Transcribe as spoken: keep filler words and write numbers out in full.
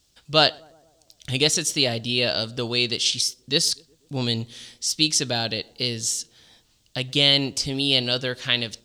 But I guess it's the idea of the way that she, this woman speaks about it is, again, to me, another kind of